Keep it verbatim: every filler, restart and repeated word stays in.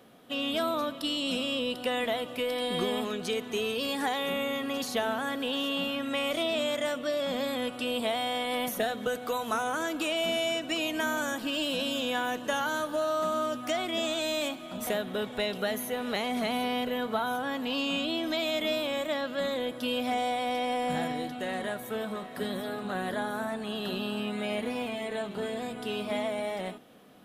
की कड़क गूंजती हर निशानी मेरे रब की है। सबको मांगे बिना ही आता वो करे, सब पे बस मेहरबानी मेरे रब की है। हर तरफ हुक्मरानी मेरे रब की है।